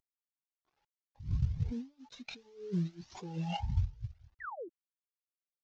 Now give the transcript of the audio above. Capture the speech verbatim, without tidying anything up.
Мультики дикие.